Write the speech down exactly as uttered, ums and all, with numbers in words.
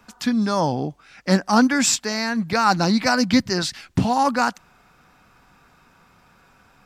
to know and understand God. Now you got to get this. Paul got